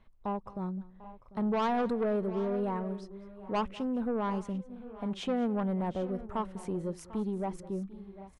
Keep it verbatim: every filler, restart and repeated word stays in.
All clung, and whiled away the weary hours, watching the horizon and cheering one another with prophecies of speedy rescue.